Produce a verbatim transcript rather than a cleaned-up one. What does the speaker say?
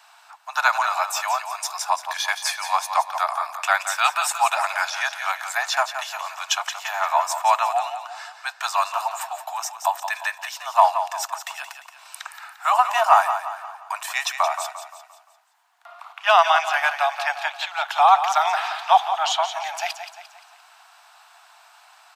Unter der Moderation unseres Hauptgeschäftsführers Doktor Arndt Klein-Zirbes wurde engagiert über gesellschaftliche und wirtschaftliche Herausforderungen mit besonderem Fokus auf den ländlichen Raum diskutiert. Hören wir rein und viel Spaß. Ja, meine sehr geehrten Damen und Herren, Petula Clark sang noch oder schon in den sechzigern.